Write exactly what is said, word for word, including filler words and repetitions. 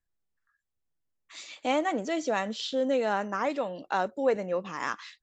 哎，那你最喜欢吃那个哪一种呃部位的牛排啊？